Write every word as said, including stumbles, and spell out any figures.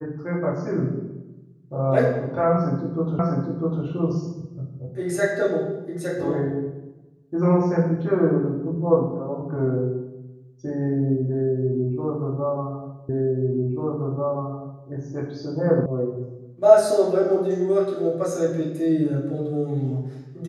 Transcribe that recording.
C'est très facile. Euh, Ouais, pourtant, c'est tout autre, c'est tout autre chose. exactement, exactement. Oui. Ils ont simplifié le, le football. Donc, euh, c'est les, les joueurs vraiment, les, les joueurs vraiment exceptionnels. Oui. Bah, ce sont vraiment des joueurs qui vont pas se répéter euh, pendant